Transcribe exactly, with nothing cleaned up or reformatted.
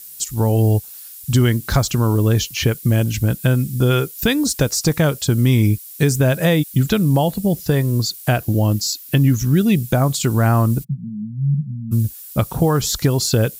role doing customer relationship management. And the things that stick out to me is that, A, you've done multiple things at once and you've really bounced around a core skill set